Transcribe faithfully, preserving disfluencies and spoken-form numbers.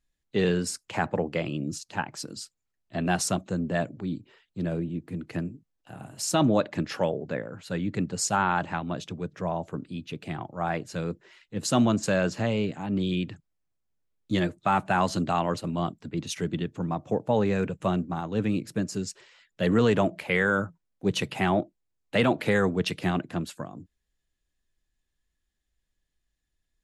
is capital gains taxes. And that's something that we, you know, you can, can uh, somewhat control there. So you can decide how much to withdraw from each account, right? So if someone says, hey, I need, you know, five thousand dollars a month to be distributed from my portfolio to fund my living expenses, they really don't care which account. They don't care which account it comes from.